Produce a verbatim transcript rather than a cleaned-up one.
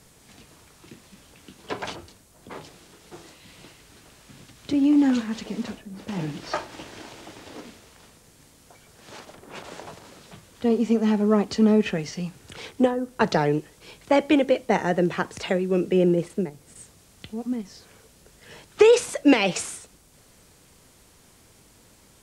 Do you know how to get in touch with his parents? Don't you think they have a right to know, Tracy? No, I don't. If they'd been a bit better, then perhaps Terry wouldn't be in this mess. What mess? This mess!